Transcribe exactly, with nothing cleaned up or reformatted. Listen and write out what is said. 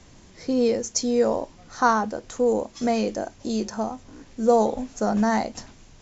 He still had to meet it through the night.